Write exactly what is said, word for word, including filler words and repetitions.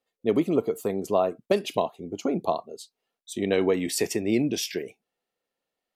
You know, we can look at things like benchmarking between partners. So you know where you sit in the industry.